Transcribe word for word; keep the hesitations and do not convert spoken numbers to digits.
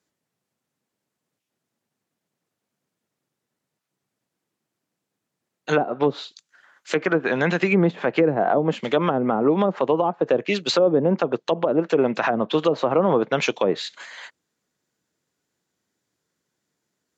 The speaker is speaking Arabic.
لأ بُص، فكرة إن أنت تيجي مش فاكرها أو مش مجمّع المعلومة، فده ضعف تركيز بسبب إن أنت بتطبّق ليلة الامتحان وبتفضل سهران وما بتنامش كويس.